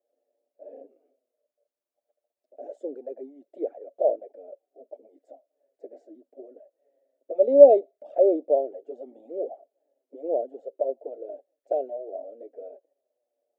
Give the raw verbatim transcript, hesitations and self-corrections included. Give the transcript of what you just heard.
呃，送给那个玉帝啊，要报那个悟空一招，这个是一拨人。那么另外还有一帮人，就是冥王，冥王就是包括了战狼王那个